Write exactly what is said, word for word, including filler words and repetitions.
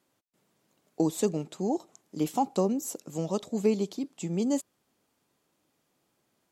Au second tour, les Phantoms vont retrouver l'équipe du Minnesota.